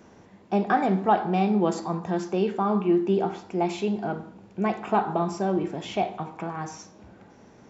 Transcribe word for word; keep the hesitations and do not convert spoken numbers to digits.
an unemployed man was on Thursday found guilty of slashing a nightclub bouncer with a shard of glass